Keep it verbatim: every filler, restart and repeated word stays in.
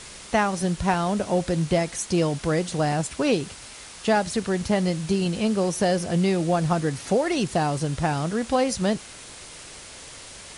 thousand pound open-deck steel bridge last week. Job Superintendent Dean Ingle says a new one hundred forty thousand pound replacement